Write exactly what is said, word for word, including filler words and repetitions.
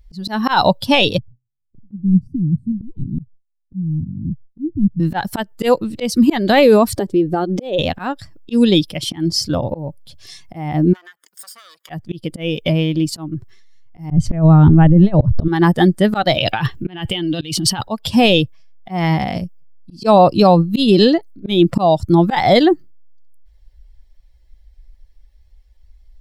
liksom så här, okej. Okay. För att det, det som händer är ju ofta att vi värderar olika känslor och eh, men att försöka, att, vilket är, är liksom eh, svårare än vad det låter, men att inte värdera, men att ändå liksom så här, okej, okay, eh, jag, jag vill min partner väl.